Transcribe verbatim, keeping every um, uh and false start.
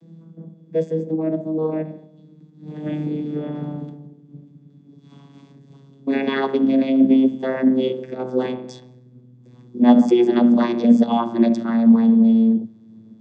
This is the word of the Lord. We're now beginning the third week of Lent. The season of Lent is often a time when we